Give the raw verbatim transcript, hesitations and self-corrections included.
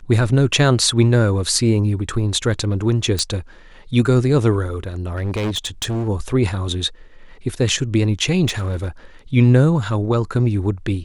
We have no chance, we know, of seeing you between Streatham and Winchester. You go the other road and are engaged to two or three houses. If there should be any change, however, you know how welcome you would be.